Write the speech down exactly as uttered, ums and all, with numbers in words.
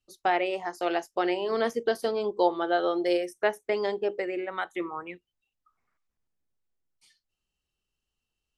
sus parejas o las ponen en una situación incómoda donde éstas tengan que pedirle matrimonio.